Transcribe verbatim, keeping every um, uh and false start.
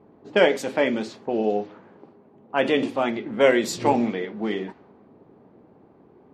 Stoics are famous for identifying it very strongly with